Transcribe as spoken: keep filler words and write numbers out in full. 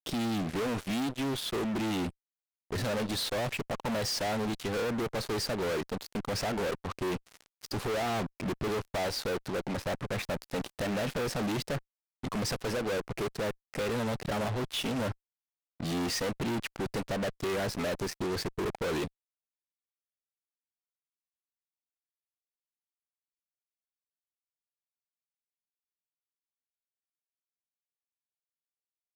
que ver um vídeo sobre versionamento de software para começar no GitHub, eu posso fazer isso agora. Então tu tem que começar agora, porque se tu for, ah, depois eu faço, aí tu vai começar a procrastinar, tu tem que terminar de fazer essa lista e começar a fazer agora, porque tu vai querendo ou não criar uma rotina de sempre, tipo, tentar bater as metas que você colocou ali.